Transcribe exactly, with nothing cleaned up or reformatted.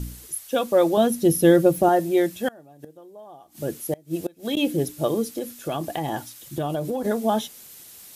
Chopra was to serve a five-year term under the law, but said he would leave his post if Trump asked. Donna Warner, Washington.